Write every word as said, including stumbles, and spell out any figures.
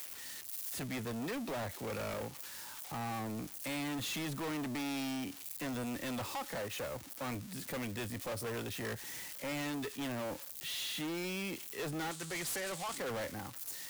to be the new Black Widow, um, and she's going to be in the in the Hawkeye show on coming to Disney Plus later this year. And you know, she is not the biggest fan of Hawkeye right now.